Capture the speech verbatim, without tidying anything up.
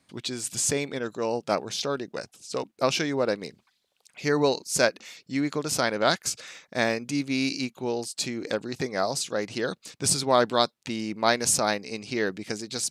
which is the same integral that we're starting with. So I'll show you what I mean. Here we'll set u equal to sine of x, and dv equals to everything else right here. This is why I brought the minus sign in here, because it just